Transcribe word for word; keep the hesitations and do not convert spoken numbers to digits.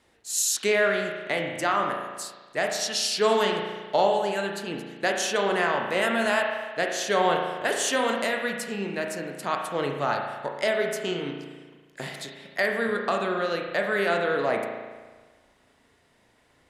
scary, and dominant. That's just showing all the other teams. That's showing Alabama that. That's showing, that's showing every team that's in the top twenty-five, or every team, every other really, every other like